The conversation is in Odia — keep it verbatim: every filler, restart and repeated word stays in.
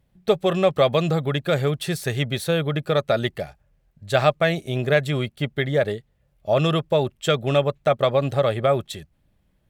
ଗୁରୁତ୍ୱପୂର୍ଣ୍ଣ ପ୍ରବନ୍ଧଗୁଡ଼ିକ ହେଉଛି ସେହି ବିଷୟଗୁଡ଼ିକର ତାଲିକା ଯାହା ପାଇଁ ଇଂରାଜୀ ଉଇକିପିଡ଼ିଆରେ ଅନୁରୂପ ଉଚ୍ଚ ଗୁଣବତ୍ତା ପ୍ରବନ୍ଧ ରହିବା ଉଚିତ ।